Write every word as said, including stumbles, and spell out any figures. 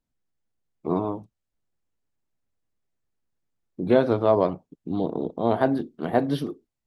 اه، جاتا طبعا. م- ما حد ما حدش